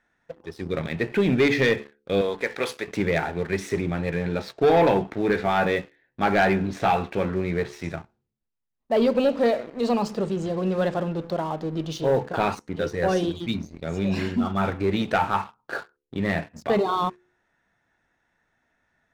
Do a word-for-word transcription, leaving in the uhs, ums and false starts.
Sicuramente. E tu invece, eh, che prospettive hai? Vorresti rimanere nella scuola oppure fare magari un salto all'università? Beh, io comunque, io sono astrofisica, quindi vorrei fare un dottorato di Oh, ricerca. caspita, E sei poi, astrofisica, sì, quindi una Margherita Hack in erba. speriamo.